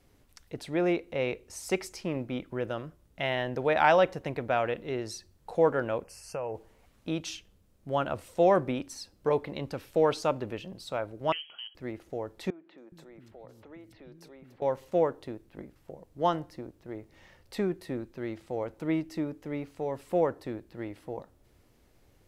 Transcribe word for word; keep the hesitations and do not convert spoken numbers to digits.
It's really a sixteen beat rhythm, and the way I like to think about it is quarter notes. So each one of four beats broken into four subdivisions. So I have one, three, four, two, two, three, four, three, two, three, four, four, two, three, four, one, two, three, two, two, three, four, three, two, three, four, four, two, three, four.